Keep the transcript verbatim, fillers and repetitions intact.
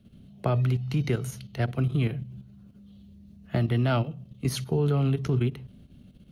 public details. Tap on here and now scroll down a little bit